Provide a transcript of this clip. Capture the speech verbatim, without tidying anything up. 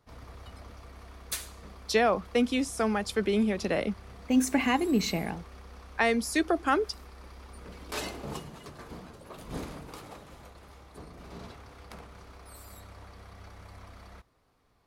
Jill, thank you so much for being here today. Thanks for having me, Cheryl. I'm super pumped.